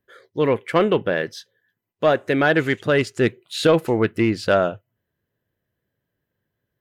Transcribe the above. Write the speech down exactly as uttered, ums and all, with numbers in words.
little trundle beds, but they might have replaced the sofa with these uh,